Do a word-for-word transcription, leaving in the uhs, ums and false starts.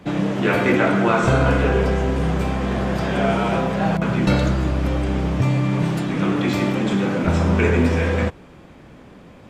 Yang tidak puasa ada. Ya, aktivitas. Kalau di sini sudah kena sampai ini saya.